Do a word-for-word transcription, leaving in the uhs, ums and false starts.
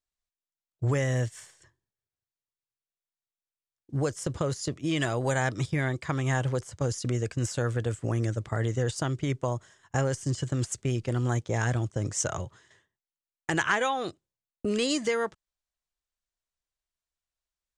with what's supposed to, you know, what I'm hearing coming out of what's supposed to be the conservative wing of the party. There's some people, I listen to them speak and I'm like, yeah, I don't think so. And I don't need their